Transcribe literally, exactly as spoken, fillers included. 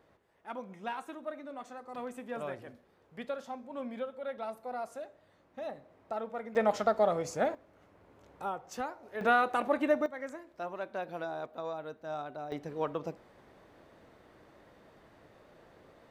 এবং গ্লাসের উপরে কিন্তু নকশাটা করা হয়েছে ভিউয়ার্স দেখেন ভিতরে সম্পূর্ণ মিরর করে গ্লাস করা আছে হ্যাঁ তার উপর কিন্তু নকশাটা করা হয়েছে আচ্ছা এটা তারপর কি দেখবে প্যাকেজে তারপর একটা আপনার একটা এই থেকে ওয়ার্ডরোব থাকে